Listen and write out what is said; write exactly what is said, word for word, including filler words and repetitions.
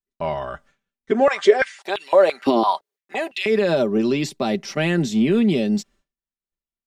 are. Good morning, Jeff. Good morning, Paul. New data released by TransUnion